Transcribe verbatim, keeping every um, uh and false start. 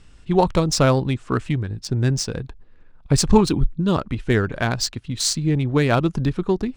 He walked on silently for a few minutes, and then said, "I suppose it would not be fair to ask if you see any way out of the difficulty?"